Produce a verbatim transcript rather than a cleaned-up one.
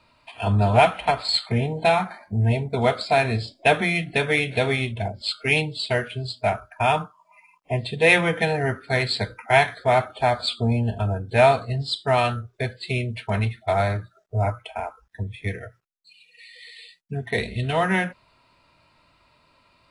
On the laptop screen dock, the name of the website is w w w dot screen surgeons dot com, and today we're going to replace a cracked laptop screen on a Dell Inspiron fifteen twenty-five laptop computer. Okay, in order